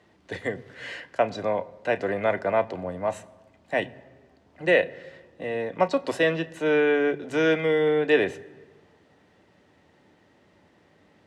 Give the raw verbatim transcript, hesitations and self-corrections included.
という感じのタイトルになるかなと思います。はい、で、えーまあ、ちょっと先日 Zoom でです